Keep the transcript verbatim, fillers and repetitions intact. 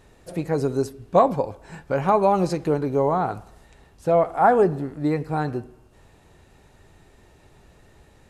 It's because of this bubble, but how long is it going to go on? So I would be inclined to